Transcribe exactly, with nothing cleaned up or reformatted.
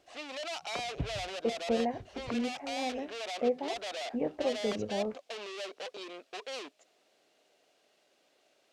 Estela, utiliza lana, seda y otros derivados.